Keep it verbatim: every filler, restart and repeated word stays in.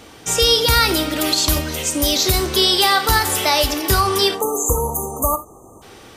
Я не грущу, снежинки, я вас таить в дом не пущу.